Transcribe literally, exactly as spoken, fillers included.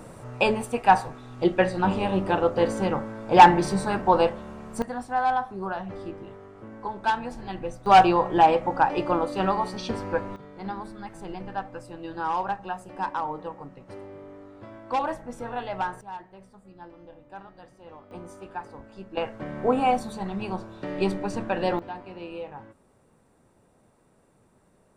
En este caso, el personaje de Ricardo tercero, el ambicioso de poder, se traslada a la figura de Hitler. Con cambios en el vestuario, la época y con los diálogos de Shakespeare, tenemos una excelente adaptación de una obra clásica a otro contexto. Cobra especial relevancia al texto final donde Ricardo tercero, en este caso Hitler, huye de sus enemigos y después de perder un tanque de guerra